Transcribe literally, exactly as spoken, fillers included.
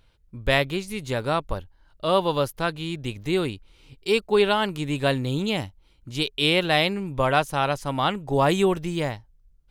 Baggage दी जगह पर अव्यवस्था गी दिखदे होई, एह् कोई र्‌हानगी दी गल्ल नेईं ऐ जे एयरलाइन बड़ा सारा समान गोआई ओड़दी ऐ।